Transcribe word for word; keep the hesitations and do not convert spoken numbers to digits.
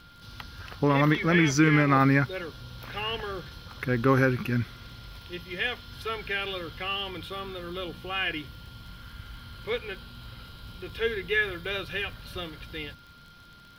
Hold on, let me let me zoom in on you. That are calmer. Okay, go ahead again. If you have some cattle that are calm and some that are a little flighty, putting the, the two together does help to some extent.